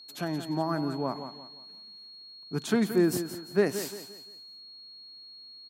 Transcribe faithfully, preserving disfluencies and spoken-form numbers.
It's changed mine as well. The truth is this.